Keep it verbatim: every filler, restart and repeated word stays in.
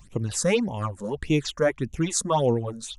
From the same envelope, he extracted three smaller ones.